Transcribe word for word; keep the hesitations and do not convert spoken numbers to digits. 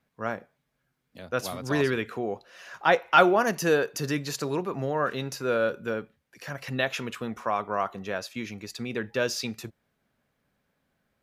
Right. Yeah. That's, wow, that's really, awesome. really cool. I, I wanted to to dig just a little bit more into the the, the kind of connection between prog rock and jazz fusion, because to me there does seem to